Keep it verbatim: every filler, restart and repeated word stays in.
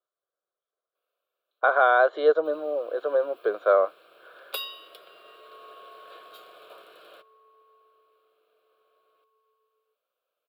Ajá, sí, eso mismo, eso mismo pensaba.